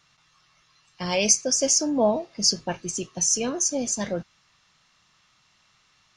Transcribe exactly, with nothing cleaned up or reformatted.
A esto se sumó que su participación se desarrolló